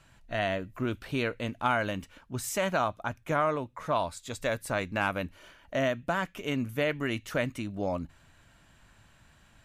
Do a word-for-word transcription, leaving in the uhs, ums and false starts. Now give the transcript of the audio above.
uh, group here in Ireland was set up at Garlow Cross, just outside Navan, uh, back in February twenty-one.